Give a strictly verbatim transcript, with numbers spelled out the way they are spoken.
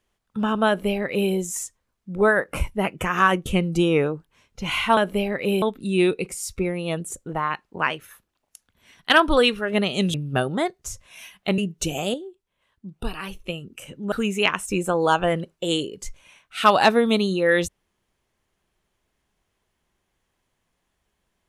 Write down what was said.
Mama, there is work that God can do to help, there is help you experience that life. I don't believe we're going to enjoy a moment, any day, but I think Ecclesiastes eleven eight, however many years